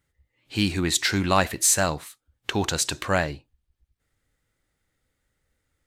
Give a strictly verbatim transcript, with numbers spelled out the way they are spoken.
He who is true life itself taught us to pray.